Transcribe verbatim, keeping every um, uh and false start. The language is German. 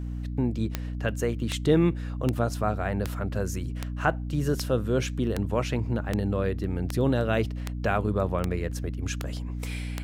die tatsächlich stimmen und was war reine Fantasie. Hat dieses Verwirrspiel in Washington eine neue Dimension erreicht? Darüber wollen wir jetzt mit ihm sprechen.